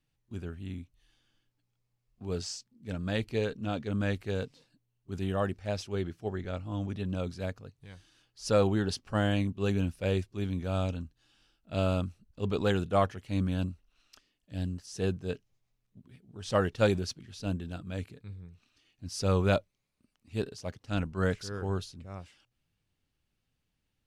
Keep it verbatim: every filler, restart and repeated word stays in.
whether he was going to make it, not going to make it, whether he already passed away before we got home. We didn't know exactly. Yeah. So we were just praying, believing in faith, believing in God. And um, a little bit later, the doctor came in and said that we're sorry to tell you this, but your son did not make it. Mm-hmm. And so that hit us like a ton of bricks, sure. of course. And Gosh.